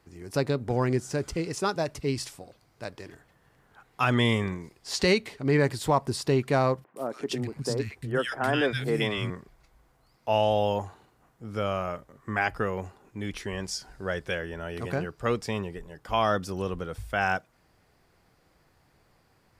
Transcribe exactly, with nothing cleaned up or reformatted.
with you. It's like a boring. It's a ta- it's not that tasteful, that dinner. I mean, steak. Maybe I could swap the steak out. Uh, chicken with steak. steak. You're, You're kind, kind of hitting all the macronutrients right there. You know, you're getting okay. your protein, you're getting your carbs, a little bit of fat.